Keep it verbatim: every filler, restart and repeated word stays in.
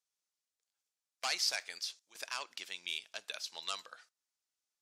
by seconds without giving me a decimal number.